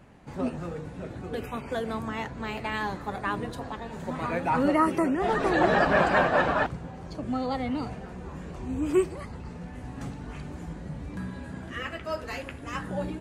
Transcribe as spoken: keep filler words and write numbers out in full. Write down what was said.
Đôi con plơ nó mai mai đào còn đào lên chụp bắt đấy. Ừ đào từng nữa từng nữa. Chụp mơ bắt đấy nữa. À cái con cái đấy đá khô như